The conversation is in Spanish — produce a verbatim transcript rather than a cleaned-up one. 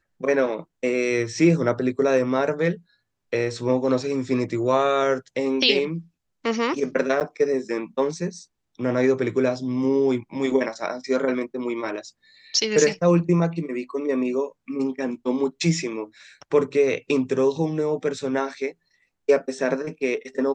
Bueno, eh, sí, es una película de Marvel. Eh, supongo que conoces Infinity War, Sí. Endgame. Ujú. Y es verdad que desde entonces no han habido películas muy, muy buenas, han sido realmente muy malas. Sí, sí, Pero sí. esta última que me vi con mi amigo me encantó muchísimo porque introdujo un nuevo personaje y a pesar de que este nuevo